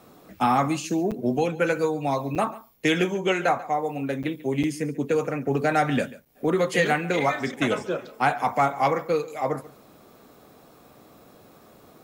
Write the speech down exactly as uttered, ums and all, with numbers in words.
ആവശ്യവും ഉപോത്ബലകവുമാകുന്ന തെളിവുകളുടെ അഭാവമുണ്ടെങ്കിൽ പോലീസിന് കുറ്റപത്രം കൊടുക്കാനാവില്ല. ഒരുപക്ഷെ രണ്ട് വ്യക്തികൾ അവർക്ക് അവർ